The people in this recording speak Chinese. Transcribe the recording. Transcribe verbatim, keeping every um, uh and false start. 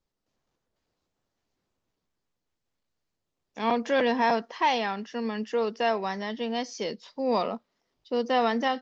然后这里还有太阳之门，只有在玩家，这应该写错了，就在玩家